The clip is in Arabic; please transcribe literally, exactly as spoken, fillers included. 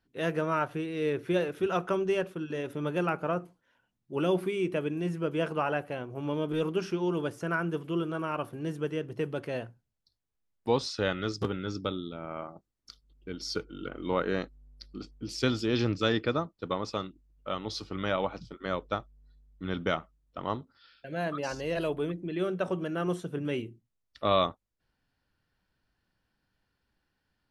ايه يا جماعة، في ايه في في الارقام ديت في ال- في مجال العقارات؟ ولو في، طب النسبة بياخدوا عليها كام؟ هم ما بيرضوش يقولوا، بس انا عندي فضول ان انا اعرف النسبة ديت بتبقى كام. بص، هي النسبة بالنسبة ل- للس... اللي هو ايه، السيلز ايجنت زي كده تبقى مثلا آه، نص في المية او واحد في المية وبتاع من البيع. تمام. تمام، يعني بس هي لو ب مية مليون تاخد منها نص في المية. اه